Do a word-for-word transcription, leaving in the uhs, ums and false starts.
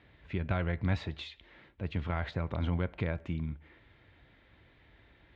via direct message, dat je een vraag stelt aan zo'n webcare team.